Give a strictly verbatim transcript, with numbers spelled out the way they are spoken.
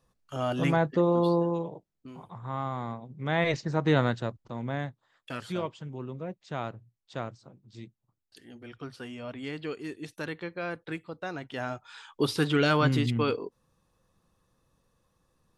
तो लिंक मैं तो हम्म, हाँ, मैं इसके साथ ही रहना चाहता हूँ। मैं चार सी साल ऑप्शन बोलूंगा, चार। चार साल जी। ये बिल्कुल सही है। और ये जो इ- इस तरीके का ट्रिक होता है ना कि हाँ, उससे जुड़ा हुआ हम्म चीज को हम्म